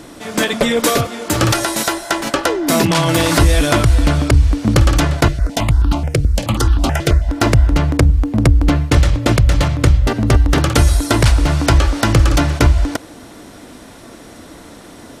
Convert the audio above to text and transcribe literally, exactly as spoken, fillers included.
You better give up. Come on and get up.